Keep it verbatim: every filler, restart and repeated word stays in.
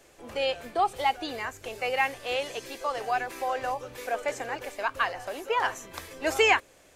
de dos latinas que integran el equipo de waterpolo profesional que se va a las Olimpiadas. Lucía.